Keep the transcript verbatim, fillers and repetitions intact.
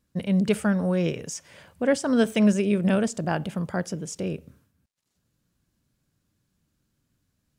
in different ways. What are some of the things that you've noticed about different parts of the state?